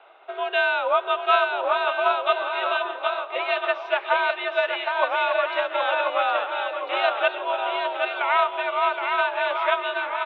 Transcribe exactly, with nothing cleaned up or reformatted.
ومقامها وموضعها هي كالسحاب بريقها وجمالها هي كالورود العاطرات لها شمل